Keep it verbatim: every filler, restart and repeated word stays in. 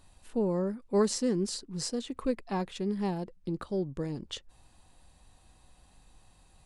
For or since was such a quick action had in Cold Branch.